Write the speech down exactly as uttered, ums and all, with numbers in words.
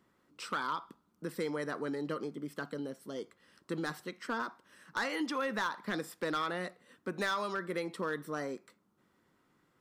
trap the same way that women don't need to be stuck in this, like, domestic trap. I enjoy that kind of spin on it. But now when we're getting towards, like,